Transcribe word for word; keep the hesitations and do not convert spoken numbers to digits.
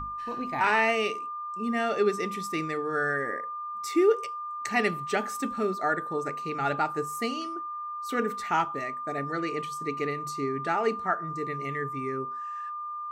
What we got? I, you know, it was interesting. There were two kind of juxtaposed articles that came out about the same sort of topic that I'm really interested to get into. Dolly Parton did an interview